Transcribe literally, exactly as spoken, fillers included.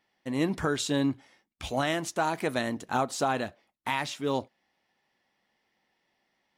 an in-person plan stock event outside of Asheville,